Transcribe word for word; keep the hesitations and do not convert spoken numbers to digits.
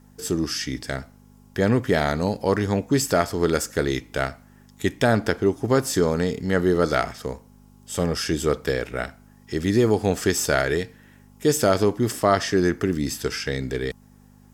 verso l'uscita. Piano piano ho riconquistato quella scaletta che tanta preoccupazione mi aveva dato. Sono sceso a terra e vi devo confessare che è stato più facile del previsto scendere.